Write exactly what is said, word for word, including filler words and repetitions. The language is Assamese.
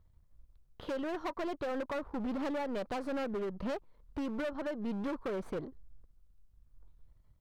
খেলুৱৈসকলে তেওঁলোকৰ সুবিধা লোৱা নেতাজনৰ বিৰুদ্ধে তীব্ৰভাৱে বিদ্ৰোহ কৰিছিল।